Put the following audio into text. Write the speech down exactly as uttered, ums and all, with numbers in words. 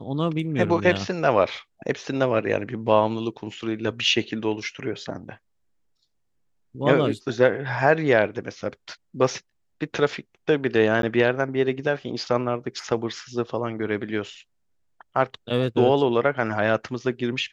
Onu He bilmiyorum bu ya. hepsinde var. Hepsinde var yani bir bağımlılık unsuruyla bir şekilde oluşturuyor sende. Ya Valla ö- özel her yerde mesela t- basit bir trafikte bile yani bir yerden bir yere giderken insanlardaki sabırsızlığı falan görebiliyorsun. Artık evet, doğal evet. olarak hani hayatımıza girmiş